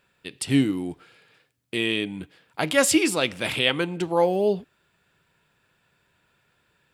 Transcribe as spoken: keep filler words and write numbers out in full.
it too. In I guess he's like the Hammond role.